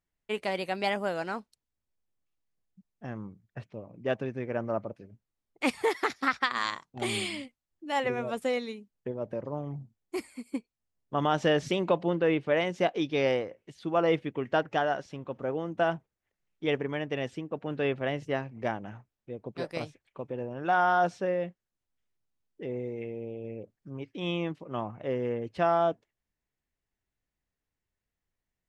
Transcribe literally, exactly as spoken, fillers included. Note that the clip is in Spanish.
Erika, debería cambiar el juego, ¿no? Em, esto, ya te estoy creando la partida. Em, Dale, me Priva- pasé el link. Private room. Vamos a hacer cinco puntos de diferencia y que suba la dificultad cada cinco preguntas. Y el primero en tener cinco puntos de diferencia gana. Voy a copiar, Ok. pas- copiar el enlace. Eh, meet info, no, eh, chat.